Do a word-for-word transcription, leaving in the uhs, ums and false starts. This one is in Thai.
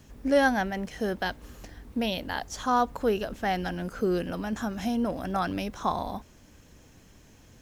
เรื่องอ่ะมันคือแบบเมดอะชอบคุยกับแฟนตอนกลางคืนแล้วมันทำให้หนูนอนไม่พอ